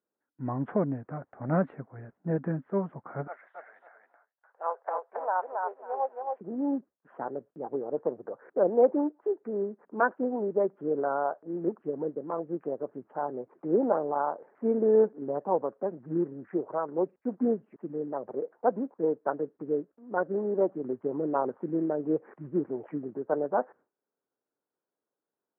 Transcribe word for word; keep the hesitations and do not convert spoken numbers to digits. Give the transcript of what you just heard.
망초네 다 도나치고요. 내든 소소 가서 이 사람 야고 여러 때부터 내든 지기 마킹이데 지라 리크먼데 망비게 그 피차네 디나라 실루 레토버터 지리쇼라 로추비 지리나 버에 다디세 단데티게 마킹이데 지리면 나는 실루만게 지리는 쉬는데 산다